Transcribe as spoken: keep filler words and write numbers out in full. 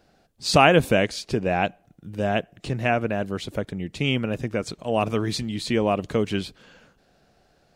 side effects to that that can have an adverse effect on your team. And I think that's a lot of the reason you see a lot of coaches